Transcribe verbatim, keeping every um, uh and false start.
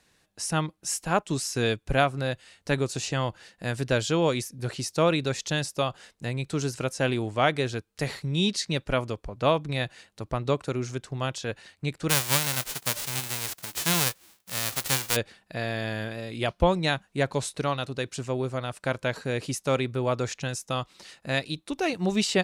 sam status prawny tego, co się wydarzyło i do historii dość często niektórzy zwracali uwagę, że technicznie prawdopodobnie, to pan doktor już wytłumaczy, niektóre wojny na przykład się nigdy nie skończyły, chociażby Japonia jako strona tutaj przywoływana w kartach historii była dość często. I tutaj mówi się